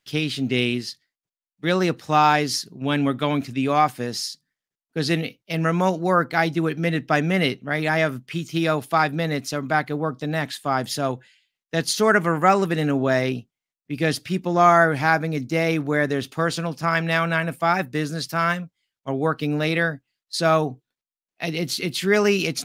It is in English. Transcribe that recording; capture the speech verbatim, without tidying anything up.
vacation days really applies when we're going to the office, because in, in remote work, I do it minute by minute, right? I have a P T O five minutes, I'm back at work the next five. So that's sort of irrelevant in a way, because people are having a day where there's personal time now, nine to five, business time, or working later. So it's it's really, it's